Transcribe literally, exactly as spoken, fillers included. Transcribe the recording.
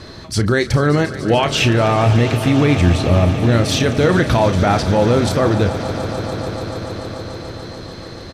It's a great tournament. Watch, uh, make a few wagers. Uh, we're going to shift over to college basketball, though, and start with the